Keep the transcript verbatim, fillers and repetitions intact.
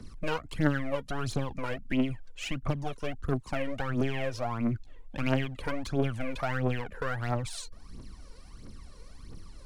Not caring what the result might be, she publicly proclaimed our liaison, and I had come to live entirely at her house.